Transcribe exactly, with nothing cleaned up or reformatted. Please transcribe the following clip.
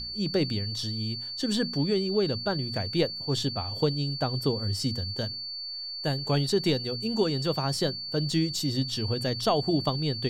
易被别人质疑是不是不愿意为了伴侣改变，或是把婚姻当作儿戏等等。但关于这点，有英国研究发现，分居其实只会在照护方面对